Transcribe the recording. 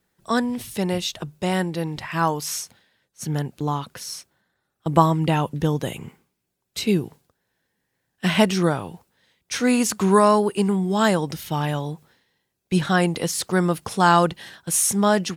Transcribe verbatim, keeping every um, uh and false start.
Unfinished, abandoned house, cement blocks, a bombed-out building. Two. A hedgerow. Trees grow in wild file. Behind a scrim of cloud, a smudge